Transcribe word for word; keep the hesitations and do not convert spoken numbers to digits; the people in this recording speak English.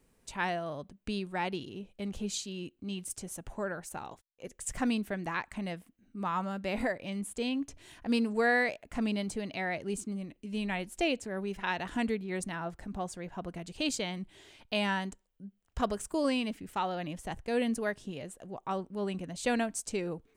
child be ready in case she needs to support herself. It's coming from that kind of mama bear instinct. I mean, we're coming into an era, at least in the United States, where we've had a hundred years now of compulsory public education and public schooling. If you follow any of Seth Godin's work, he is, I'll, we'll link in the show notes too.